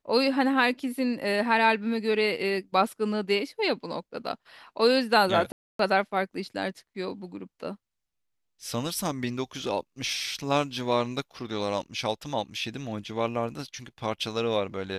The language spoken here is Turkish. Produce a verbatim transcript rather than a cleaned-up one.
O hani herkesin e, her albüme göre e, baskınlığı değişiyor ya bu noktada. O yüzden Evet. zaten bu kadar farklı işler çıkıyor bu grupta. Sanırsam bin dokuz yüz altmışlar civarında kuruluyorlar. altmış altı mı altmış yedi mi o civarlarda. Çünkü parçaları var böyle